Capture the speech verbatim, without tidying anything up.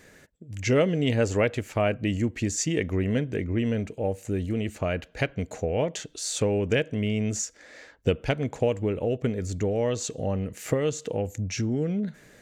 Germany has ratified the U P C agreement, the agreement of the Unified Patent Court. So that means the Patent Court will open its doors on first of June